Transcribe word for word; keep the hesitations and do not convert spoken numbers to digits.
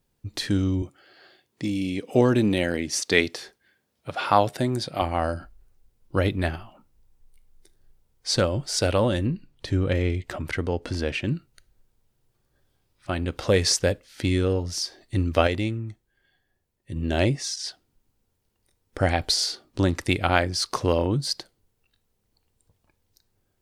to the ordinary state of how things are right now. So settle in to a comfortable position. Find a place that feels inviting and nice. Perhaps blink the eyes closed.